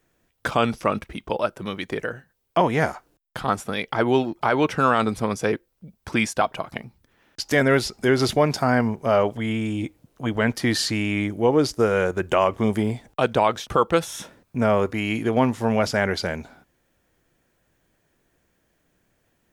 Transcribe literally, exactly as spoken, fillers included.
confront people at the movie theater. Oh, yeah. Constantly. I will I will turn around and someone say, please stop talking. Stan, there was, there was this one time uh, we we went to see, what was the, the dog movie? A Dog's Purpose? No, the, the one from Wes Anderson.